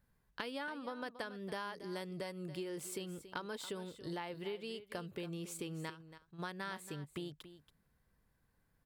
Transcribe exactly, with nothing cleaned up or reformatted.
ꯑꯌꯥꯝꯕ ꯃꯇꯝꯗ ꯂꯟꯗꯟ ꯒꯤꯜꯁꯤꯡ ꯑꯃꯁꯨꯡ ꯂꯥꯏꯕ꯭ꯔꯦꯔꯤ ꯀꯝꯄꯦꯅꯤꯁꯤꯡꯅ ꯃꯅꯥꯁꯤꯡ ꯄꯤ꯫